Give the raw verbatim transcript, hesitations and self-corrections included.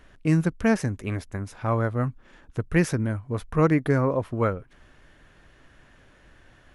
In the present instance, however, the prisoner was prodigal of wealth.